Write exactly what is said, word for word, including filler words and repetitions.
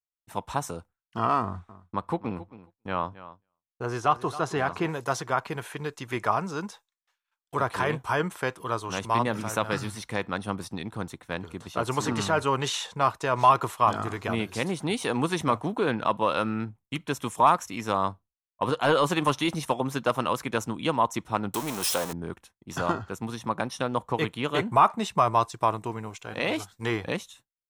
verpasse. Ah. Mal gucken. Mal gucken. Ja. Ja, sie sagt doch, dass sie, ja keine, dass sie gar keine findet, die vegan sind. Oder okay. kein Palmfett oder so. Na, ich bin ja, wie gesagt, bei Süßigkeiten manchmal ein bisschen inkonsequent. Gebe ich also muss ich dich also nicht nach der Marke fragen, ja. die du gerne Nee, kenne ich nicht. Muss ich mal googeln. Aber ähm, lieb, dass du fragst, Isa. Aber also, außerdem verstehe ich nicht, warum sie davon ausgeht, dass nur ihr Marzipan und Dominosteine mögt, Isa. Das muss ich mal ganz schnell noch korrigieren. Ich, ich mag nicht mal Marzipan und Dominosteine. Echt? Also, nee. Echt?